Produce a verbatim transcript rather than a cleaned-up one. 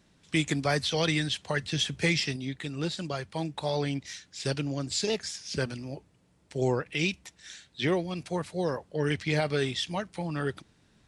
Speak invites audience participation. You can listen by phone calling seven one six, seven four eight, zero one four four, or if you have a smartphone or a